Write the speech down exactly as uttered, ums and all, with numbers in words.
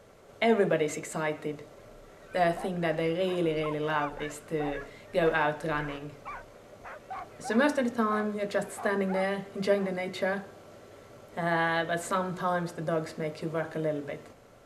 Everybody's excited. The thing that they really, really love is to go out running. So most of the time you're just standing there, enjoying the nature, uh, but sometimes the dogs make you work a little bit.